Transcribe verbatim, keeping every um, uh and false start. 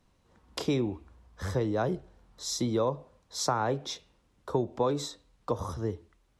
Cyw, chaeau, suo, saets, cowbois, gochddu.